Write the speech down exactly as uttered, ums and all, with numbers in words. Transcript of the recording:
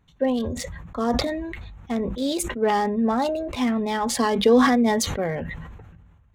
Springs, Cotton, and East Rand mining town outside Johannesburg.